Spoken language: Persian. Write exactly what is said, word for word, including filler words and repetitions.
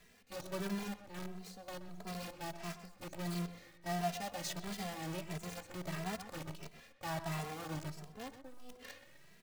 یا خودمون داریم اشتغال میکنیم و تحقیق میکنیم و شاید از شما شنونده عزیز اصلا دعوت کنیم که در برنامه با ما صحبت کنید